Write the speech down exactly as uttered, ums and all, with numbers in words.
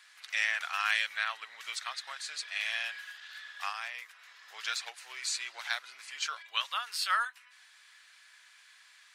And I am now living with those consequences, and I will just hopefully see what happens in the future. Well done, sir.